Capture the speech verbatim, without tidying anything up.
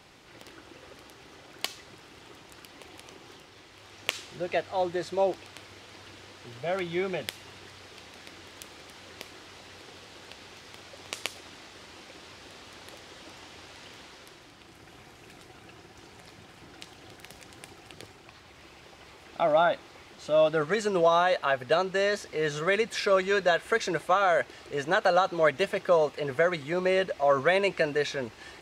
Look at all this smoke. It's very humid. Alright, so the reason why I've done this is really to show you that friction fire is not a lot more difficult in very humid or raining condition.